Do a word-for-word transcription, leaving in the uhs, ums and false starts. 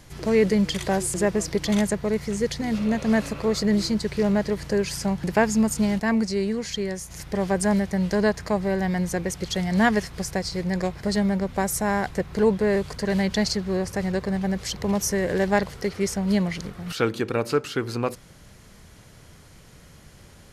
Pojedynczy pas zabezpieczenia zapory fizycznej, natomiast około siedemdziesiąt kilometrów to już są dwa wzmocnienia. Tam, gdzie już jest wprowadzony ten dodatkowy element zabezpieczenia, nawet w postaci jednego poziomego pasa, te próby, które najczęściej były ostatnio dokonywane przy pomocy lewarków, w tej chwili są niemożliwe. Wszelkie prace przy wzmacnianiu